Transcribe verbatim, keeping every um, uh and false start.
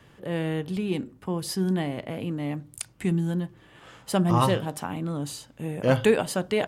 øh, lige ind på siden af, af en af pyramiderne, som han ah. selv har tegnet os, øh, ja. og dør så der.